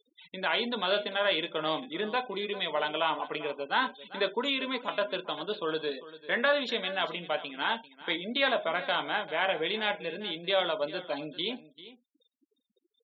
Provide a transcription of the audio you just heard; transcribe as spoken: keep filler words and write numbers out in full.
இந்த ஐந்து மதத்தினரா இருக்கணும், இருந்தா குடியுரிமை வழங்கலாம் அப்படிங்கறது தான் இந்த குடியுரிமை சட்ட திருத்தம் வந்து சொல்லுது. ரெண்டாவது விஷயம் என்ன அப்படின்னு பாத்தீங்கன்னா, இப்ப இந்தியாவில பிறக்காம வேற வெளிநாட்டுல இருந்து இந்தியாவில வந்து தங்கி